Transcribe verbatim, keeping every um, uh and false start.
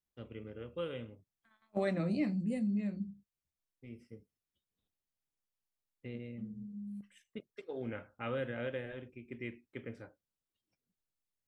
O sea, primero después vemos. Bueno, bien, bien, bien. Sí, sí. Eh, Mm, te- tengo una. A ver, a ver, a ver, ¿qué, qué, te- qué pensás?